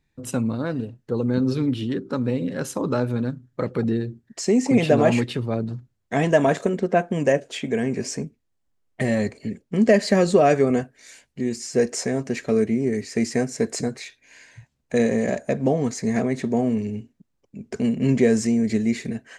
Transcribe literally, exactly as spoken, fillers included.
de semana, pelo menos um dia também é saudável, né? Para poder Sim, sim, ainda continuar mais, motivado. ainda mais quando tu tá com um déficit grande, assim. É, um déficit razoável, né? De setecentas calorias, seiscentas, setecentas. É, é bom, assim, é realmente bom um, um, um diazinho de lixo, né?